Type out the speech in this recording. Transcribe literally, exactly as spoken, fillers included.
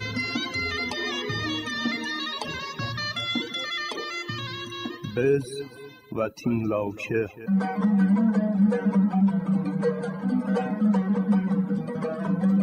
Biz va tinglovchi.